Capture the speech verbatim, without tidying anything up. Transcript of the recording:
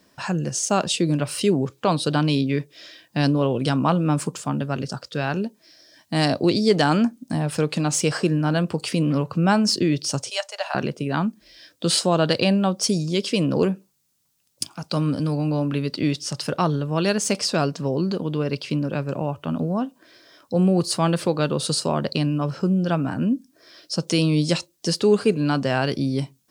hälsa tjugohundrafjorton, så den är ju eh, några år gammal men fortfarande väldigt aktuell. Eh, och i den, eh, för att kunna se skillnaden på kvinnor och mäns utsatthet i det här lite grann, då svarade en av tio kvinnor att de någon gång blivit utsatt för allvarligare sexuellt våld, och då är det kvinnor över arton år. Och motsvarande fråga då så svarade en av hundra män. Så att det är ju jättestor skillnad där i